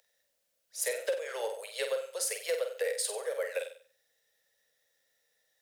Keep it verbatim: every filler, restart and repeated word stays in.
செந்தமிழோர் உய்யவன்பு செய்ய வந்த சோழவள்ளல்